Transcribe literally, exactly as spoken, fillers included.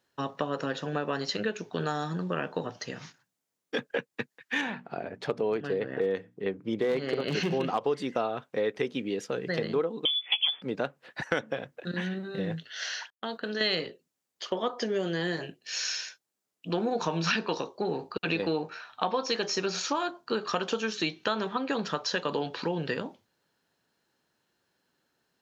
'아빠가 날 정말 많이 챙겨줬구나.' 하는 걸 알 것 같아요. 아 저도 이제 정말로요. 예 예 미래에 그렇게 예. 좋은 아버지가 예 되기 위해서 이렇게 네네. 노력을 합니다. 음. 예. 아 근데 저 같으면은 너무 감사할 것 같고 네. 그리고 아버지가 집에서 수학을 가르쳐 줄 수 있다는 환경 자체가 너무 부러운데요.